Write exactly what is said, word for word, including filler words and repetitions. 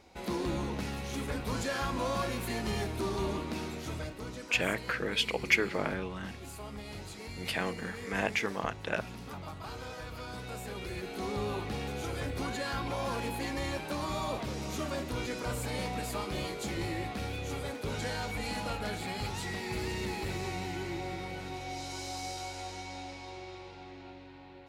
Jack Crist Ultraviolent Encounter, Matt Tremont Death.